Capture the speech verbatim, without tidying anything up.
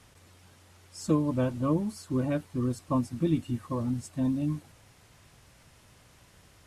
So that those who have the responsibility for understanding